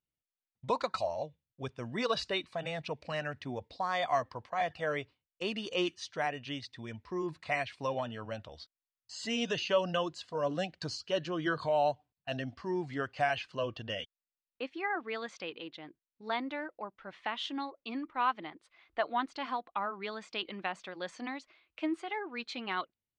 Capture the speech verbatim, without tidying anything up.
Book a call with the Real Estate Financial Planner to apply our proprietary eighty-eight strategies to improve cash flow on your rentals. See the show notes for a link to schedule your call and improve your cash flow today. If you're a real estate agent, lender, or professional in Providence that wants to help our real estate investor listeners, consider reaching out